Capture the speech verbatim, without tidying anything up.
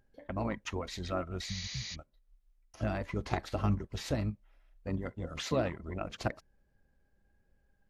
economic choices over this. Uh, if you're taxed one hundred percent, then you're, you're a slave. You know, it's taxed